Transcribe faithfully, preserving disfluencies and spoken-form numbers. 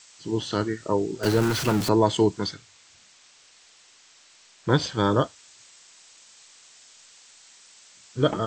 تبص عليه، او الاذان مثلا بيطلع صوت مثلا، بس فلا لا